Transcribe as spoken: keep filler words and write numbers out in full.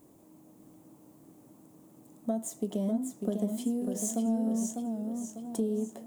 Let's begin, Let's begin with a few with slow, slow, deep